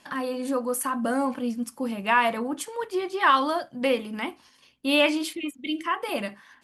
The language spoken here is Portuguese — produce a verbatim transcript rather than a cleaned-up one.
Aí ele jogou sabão pra gente escorregar, era o último dia de aula dele, né? E aí a gente fez brincadeira.